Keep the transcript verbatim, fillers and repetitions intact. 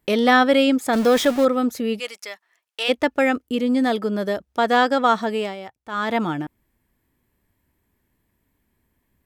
എല്ലാവരെയും സന്തോഷപൂർവ്വം സ്വീകരിച്ച് ഏത്തപ്പഴം ഇരിഞ്ഞു നൽകുന്നത് പതാകവാഹകയായ താരമാണ്